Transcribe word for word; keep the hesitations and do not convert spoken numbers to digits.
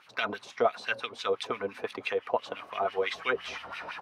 standard Strat setup, so two hundred fifty K pots and a five way switch.